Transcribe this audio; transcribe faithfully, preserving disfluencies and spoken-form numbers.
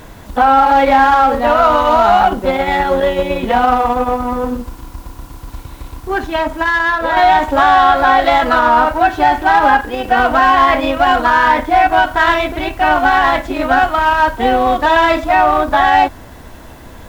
Стояв білий льон. Пущеслава, слава Лена, Пущеслава приговаривала, чего-то и приковачивала, ты удайся, удайся.